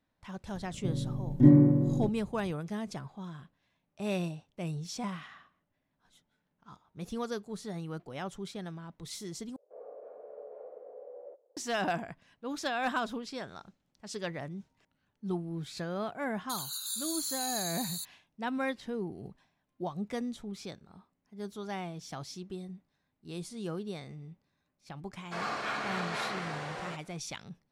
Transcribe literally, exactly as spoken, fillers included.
他要跳下去的时候，后面忽然有人跟他讲话，哎、欸，等一下，啊，没听过这个故事，以为鬼要出现了吗？不是，是另外 loser 卢蛇二号出现了，他是个人，鲁蛇二号 loser number two 王根出现了，他就坐在小溪边，也是有一点想不开，但是呢，他还在想。